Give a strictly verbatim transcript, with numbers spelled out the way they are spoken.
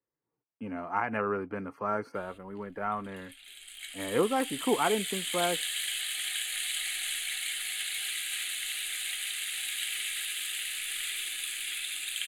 you know, I had never really been to Flagstaff, and we went down there, and it was actually cool. I didn't think Flag.